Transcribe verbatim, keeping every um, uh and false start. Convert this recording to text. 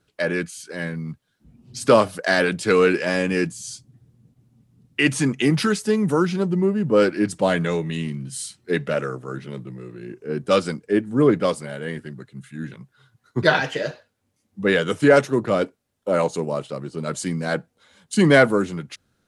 edits and stuff added to it, and it's it's an interesting version of the movie, but it's by no means a better version of the movie. It doesn't it really doesn't add anything but confusion. Gotcha. But yeah, the theatrical cut I also watched, obviously, and I've seen that seen that version of